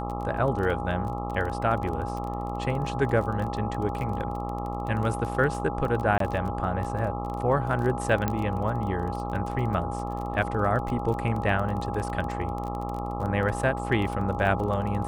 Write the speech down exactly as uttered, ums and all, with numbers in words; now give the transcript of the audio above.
The elder of them, Aristobulus, changed the government into a kingdom, and was the first that put a diadem upon his head, four hundred seventy and one years and three months after our people came down into this country, when they were set free from the Babylonian